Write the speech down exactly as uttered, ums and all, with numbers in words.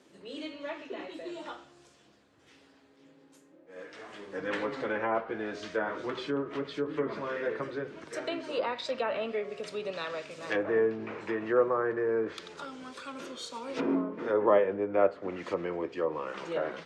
We didn't recognize it. Yeah. And then what's going to happen is that what's your what's your first line that comes in? I think he actually got angry because we did not recognize and him. And then then your line is. Um, I kind of feel sorry for him. Uh, right, and then that's when you come in with your line. Okay. Yeah.